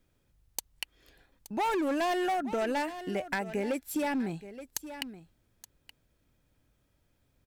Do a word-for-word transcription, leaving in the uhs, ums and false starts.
Bɔlula lɔ ɖɔ la le agelétia me.